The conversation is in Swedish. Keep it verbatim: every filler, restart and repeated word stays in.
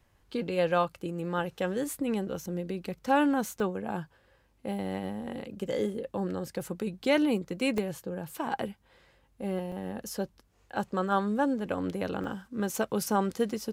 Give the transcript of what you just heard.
det rakt in i markanvisningen då, som är byggaktörernas stora eh, grej, om de ska få bygga eller inte. Det är deras stora affär. Eh, så att, att man använder de delarna. Men, och samtidigt så